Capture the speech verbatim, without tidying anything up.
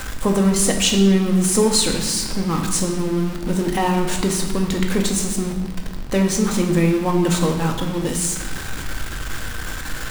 For the reception room of the sorceress, remarked Sir Norman, with an air of disappointed criticism. There is nothing very wonderful about all this.